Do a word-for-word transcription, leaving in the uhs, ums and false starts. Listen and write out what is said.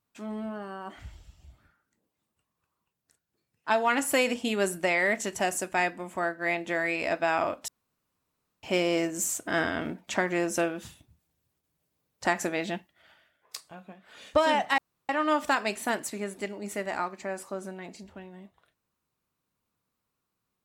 Mm. I want to say that he was there to testify before a grand jury about his um, charges of tax evasion. Okay. But so, I, I don't know if that makes sense, because didn't we say that Alcatraz closed in nineteen twenty-nine?